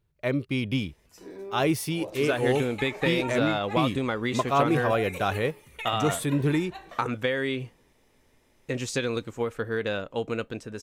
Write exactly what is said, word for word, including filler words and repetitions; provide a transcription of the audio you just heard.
M P D, आई सी ए ओ, T M P मकामी हवाई अड्डा है जो Sindhri I'm very interested and looking forward for her to open up into this